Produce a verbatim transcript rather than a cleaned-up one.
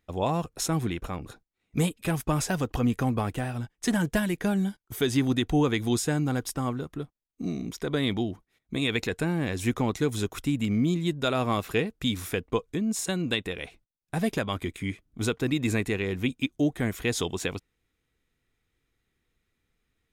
avoir sans vous les prendre. Mais quand vous pensez à votre premier compte bancaire, tu sais, dans le temps à l'école, là, vous faisiez vos dépôts avec vos scènes dans la petite enveloppe. Là. Hum, c'était bien beau. Mais avec le temps, ce vieux compte-là vous a coûté des milliers de dollars en frais, puis vous ne faites pas une scène d'intérêt. Avec la Banque Q, vous obtenez des intérêts élevés et aucun frais sur vos services.